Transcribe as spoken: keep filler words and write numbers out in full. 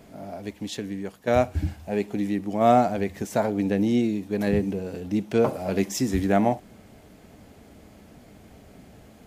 avec Michel Viviorca, avec Olivier Bourin, avec Sarah Guindani, Gwennaelen Lippe, Alexis évidemment.